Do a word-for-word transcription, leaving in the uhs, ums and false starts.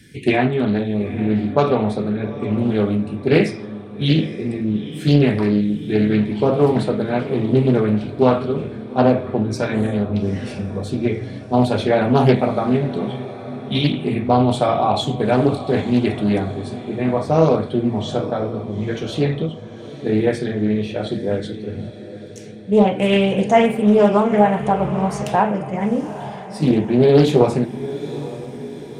Este año, en el año dos mil veinticuatro, vamos a tener el número veintitrés y en el fines del, del veinticuatro vamos a tener el número veinticuatro para comenzar en el año dos mil veinticinco. Así que vamos a llegar a más departamentos y eh, vamos a, a superar los tres mil estudiantes. El año pasado estuvimos cerca de los dos mil ochocientos, la idea es el año que viene ya superar esos tres mil. Bien, eh, ¿está definido dónde van a estar los nuevos C E C A P este año? Sí, el primero de ellos va a ser